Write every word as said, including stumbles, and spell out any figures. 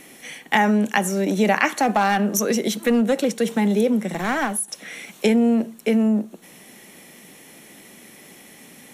Ähm, also jede Achterbahn. So, ich, ich bin wirklich durch mein Leben gerast in... in